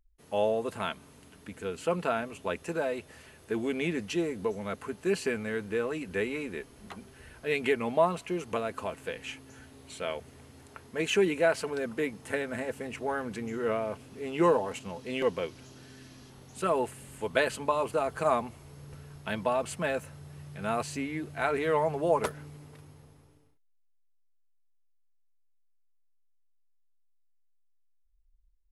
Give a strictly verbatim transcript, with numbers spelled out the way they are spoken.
all the time, because sometimes, like today, they wouldn't eat a jig, but when I put this in there, they'll eat, they ate it. I didn't get no monsters, but I caught fish. So make sure you got some of them big ten and a half inch worms in your uh, in your arsenal, in your boat. So for bass and bobs dot com, I'm Bob Smith, and I'll see you out here on the water.